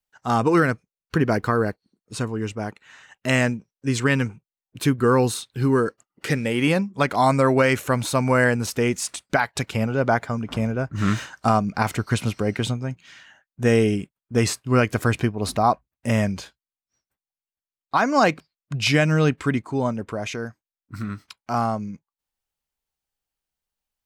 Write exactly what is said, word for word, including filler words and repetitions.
Uh, but we were in a pretty bad car wreck several years back. And these random two girls who were Canadian, like on their way from somewhere in the States back to Canada, back home to Canada, mm-hmm. um, after Christmas break or something, they they were like the first people to stop. And I'm like generally pretty cool under pressure. Mm-hmm. Um,